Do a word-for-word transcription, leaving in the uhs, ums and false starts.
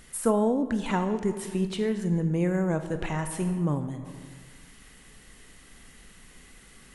Soul beheld its features in the mirror of the passing moment.